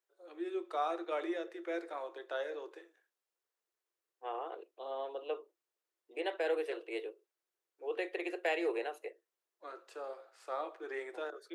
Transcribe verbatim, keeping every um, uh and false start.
अब ये जो कार गाड़ी आती है, पैर कहाँ होते हैं, टायर होते हैं? हाँ अ, मतलब बिना पैरों के चलती है जो, वो तो एक तरीके से पैर ही हो गए ना उसके। अच्छा, सांप रेंगता है उसके